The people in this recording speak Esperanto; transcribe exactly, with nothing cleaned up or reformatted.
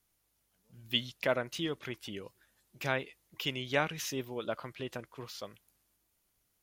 Vi garantiu pri tio, kaj ke ni ja ricevu la kompletan kurson.